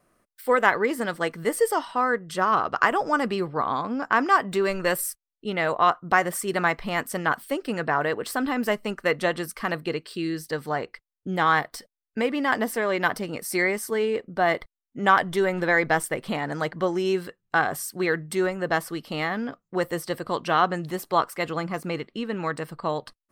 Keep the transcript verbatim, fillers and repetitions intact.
for that reason of like, this is a hard job. I don't want to be wrong. I'm not doing this, you know, uh, by the seat of my pants and not thinking about it, which sometimes I think that judges kind of get accused of like not, maybe not necessarily not taking it seriously, but not doing the very best they can. And like, believe us, we are doing the best we can with this difficult job. And this block scheduling has made it even more difficult